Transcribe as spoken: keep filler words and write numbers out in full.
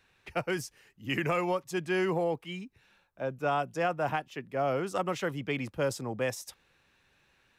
goes, you know what to do, Hawkie. And uh, down the hatch it goes. I'm not sure if he beat his personal best